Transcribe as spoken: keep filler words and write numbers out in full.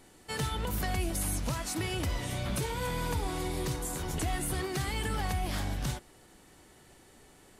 Watch me dance, dance the night away.